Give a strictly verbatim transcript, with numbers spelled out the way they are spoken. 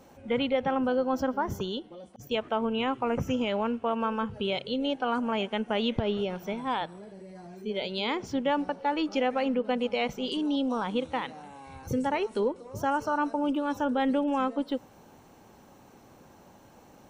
Dari data lembaga konservasi, setiap tahunnya koleksi hewan pemamah biak ini telah melahirkan bayi-bayi yang sehat. Setidaknya, sudah empat kali jerapah indukan di T S I ini melahirkan. Sementara itu, salah seorang pengunjung asal Bandung mengaku cukup